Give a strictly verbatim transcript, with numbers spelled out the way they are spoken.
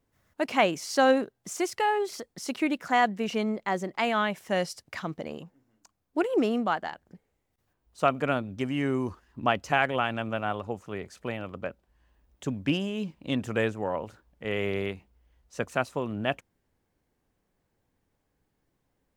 Okay, so Cisco's Security Cloud vision as an A I-first company. What do you mean by that? So I'm going to give you my tagline, and then I'll hopefully explain it a bit. To be, in today's world, a successful network